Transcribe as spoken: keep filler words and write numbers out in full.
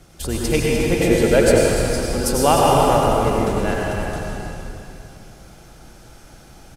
Actually taking pictures of exoplanets, but it's a lot more complicated than that.